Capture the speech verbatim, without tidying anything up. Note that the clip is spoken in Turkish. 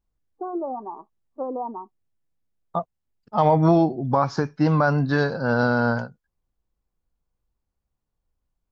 Söyleyemem. Söyleyemem. A- Ama bu bahsettiğim bence